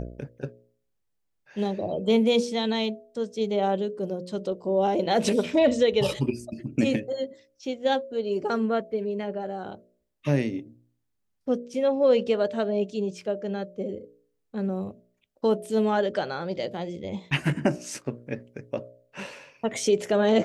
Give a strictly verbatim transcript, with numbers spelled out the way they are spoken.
なんか全然知らない土地で歩くのちょっと怖いなと思いましたけど、そうです地図、ね。地図アプリ頑張って見ながら、はい。こっちの方行けば多分駅に近くなって、あの、交通もあるかなみたいな感じで、そうですね。タクシー捕まえな